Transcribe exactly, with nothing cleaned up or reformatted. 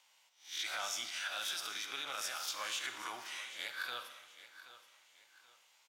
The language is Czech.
přichází, ale přesto, když byly mrazy a třeba ještě budou, jak